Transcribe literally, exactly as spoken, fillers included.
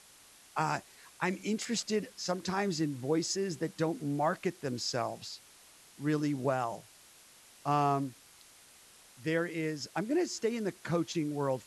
Uh, I'm interested sometimes in voices that don't market themselves really well. Um, there is, I'm going to stay in the coaching world